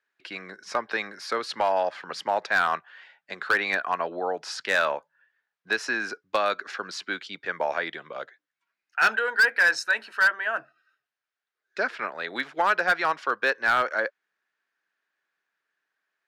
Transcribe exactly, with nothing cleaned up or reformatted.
Taking something so small from a small town and creating it on a world scale. This is Bug from Spooky Pinball. How you doing, Bug? I'm doing great, guys. Thank you for having me on. Definitely. We've wanted to have you on for a bit now. I